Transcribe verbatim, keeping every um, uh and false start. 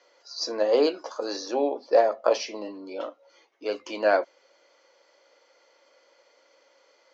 Tettenɛil txezzurt tiɛeqqacin-nni, yerkin aɛeffu.